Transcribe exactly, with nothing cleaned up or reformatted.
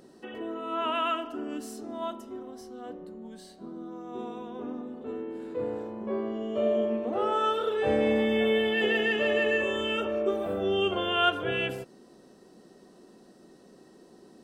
pas de sentir sa douceur. Oh Marie, vous m'avez